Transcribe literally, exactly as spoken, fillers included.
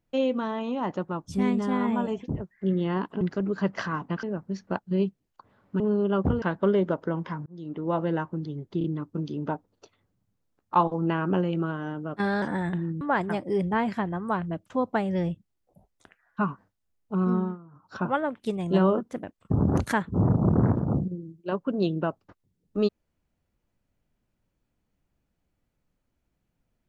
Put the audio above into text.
เท่ไหมอาจจะแบบใช่มีใช่น้ำอะไรที่แบบอย่างเงี้ยมันก็ดูขาดขาดนะก็เลยแบบรู้สึกว่าเฮ้ยมันเราก็เลยค่ะก็เลยแบบลองถามคุณหญิงดูว่าเวลาคุณหญิงกินนะคุณหญิงแบบเอาน้ำอะไรมาแบบอ่าอ่าอืมน้ำหวานอค่ะย่างอื่นได้ค่ะน้ำหวานแบบทั่วไปเลยค่ะอ่าอืมเพค่ะราะว่าเรากินอย่างนั้นแล้วมันก็จะแบบค่ะอืมแล้วคุณหญิงแบบมี